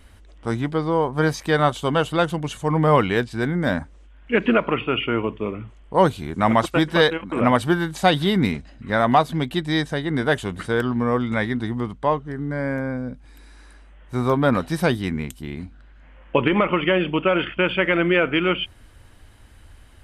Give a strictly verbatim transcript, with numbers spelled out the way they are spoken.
Το γήπεδο βρίσκει ένα τομέα τουλάχιστον που συμφωνούμε όλοι, έτσι δεν είναι? Γιατί να προσθέσω εγώ τώρα? Όχι, να μας πείτε, να μας πείτε τι θα γίνει, για να μάθουμε εκεί τι θα γίνει. Εντάξει, ότι θέλουμε όλοι να γίνει το γήπεδο του ΠΑΟΚ είναι δεδομένο. Τι θα γίνει εκεί? Ο Δήμαρχος Γιάννης Μπουτάρης χθες έκανε μία δήλωση